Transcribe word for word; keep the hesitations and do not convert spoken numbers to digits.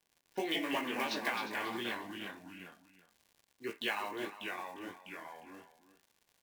พรุ่งนี้มันวันหยุดราชการนะรู้หรือยังหยุดยาวด้วยยาวด้วยยาวด้วย